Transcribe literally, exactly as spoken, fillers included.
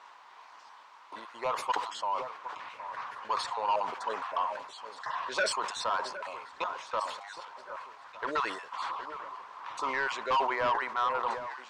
You, you got to focus on what's going on between the lines, because that's what decides the game. So, it really is. Two years ago, we out-rebounded them.